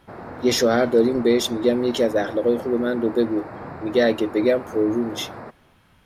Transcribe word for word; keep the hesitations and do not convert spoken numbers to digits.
یه شوهر داریم بهش میگم یکی از اخلاقای خوب من رو بگو، میگه اگه بگم پررو میشی.